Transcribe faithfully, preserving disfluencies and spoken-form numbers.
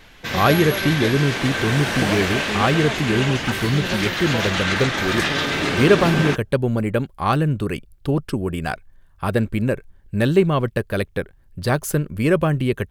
ஆயிரத்தி எழுநூத்தி தொண்ணூத்தி ஏழு ஆயிரத்தி எழுநூத்தி தொண்ணூத்தி எட்டில் நடந்த முதல் போரில் வீரபாண்டிய கட்டபொம்மனிடம் ஆலன் துரை தோற்று ஓடினார். அதன் பின்னர் நெல்லை மாவட்டக் கலெக்டர் ஜாக்சன் வீரபாண்டிய கட்ட